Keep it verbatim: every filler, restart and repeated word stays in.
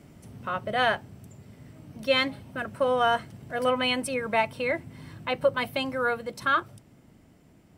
pop it up. Again, I'm going to pull uh, our little man's ear back here. I put my finger over the top,